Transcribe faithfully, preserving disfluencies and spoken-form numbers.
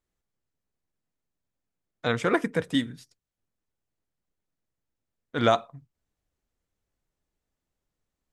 انا مش هقول لك الترتيب بس. لا.